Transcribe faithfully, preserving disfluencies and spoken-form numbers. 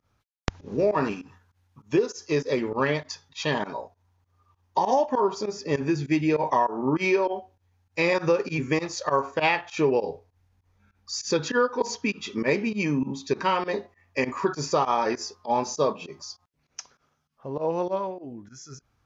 Warning, this is a rant channel. All persons in this video are real and the events are factual. Satirical speech may be used to comment and criticize on subjects. Hello, hello. This is